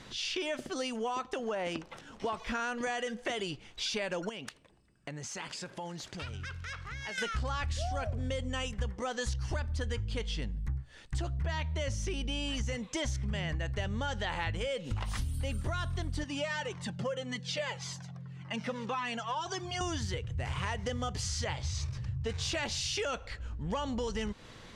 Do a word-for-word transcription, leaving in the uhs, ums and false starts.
cheerfully walked away while Conrad and Fetty shared a wink and the saxophones played. As the clock struck midnight, the brothers crept to the kitchen, took back their C Ds and Discman that their mother had hidden. They brought them to the attic to put in the chest and combine all the music that had them obsessed. The chest shook, rumbled, and